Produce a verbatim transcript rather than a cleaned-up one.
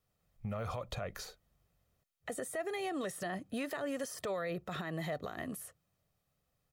No hot takes. As a seven a m listener, you value the story behind the headlines.